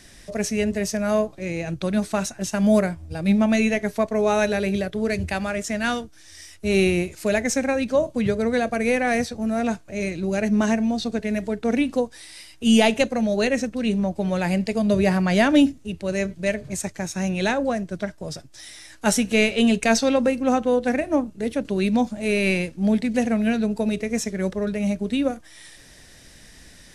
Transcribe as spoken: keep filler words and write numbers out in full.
Presidente del Senado, eh, Antonio Faz Alzamora, la misma medida que fue aprobada en la legislatura, en Cámara y Senado, eh, fue la que se radicó. Pues yo creo que La Parguera es uno de los eh, lugares más hermosos que tiene Puerto Rico y hay que promover ese turismo, como la gente cuando viaja a Miami y puede ver esas casas en el agua, entre otras cosas. Así que en el caso de los vehículos a todo terreno, de hecho tuvimos eh, múltiples reuniones de un comité que se creó por orden ejecutiva,